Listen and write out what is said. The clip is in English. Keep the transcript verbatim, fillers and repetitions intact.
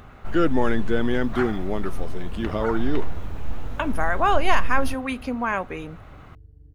Good morning, Demi. I'm doing wonderful, thank you. How are you? I'm very well, yeah. How's your week in WoW been?